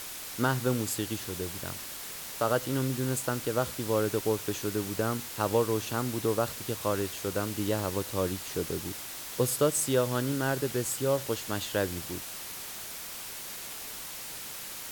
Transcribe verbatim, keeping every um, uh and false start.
محو موسیقی شده بودم. فقط اینو میدونستم که وقتی وارد غرفه شده بودم هوا روشن بود و وقتی که خارج شدم دیگه هوا تاریک شده بود. استاد سیاهانی مرد بسیار خوشمشربی بود.